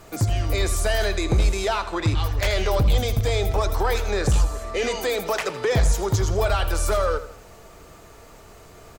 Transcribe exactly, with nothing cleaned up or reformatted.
Insanity, mediocrity, and or anything but greatness. Anything but the best, which is what I deserve.